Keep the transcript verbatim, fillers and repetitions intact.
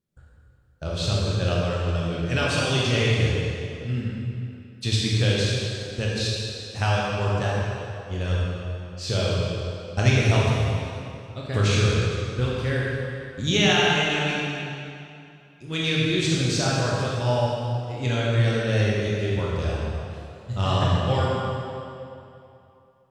That was something that I learned when I moved. And I was only J kid. Mm. Just because that's how it worked out, you know? So I think it helped me. Okay. For sure. Build character. Yeah, and I mean, when you abuse them inside our football, you know, every other day, it, it worked out. Um, or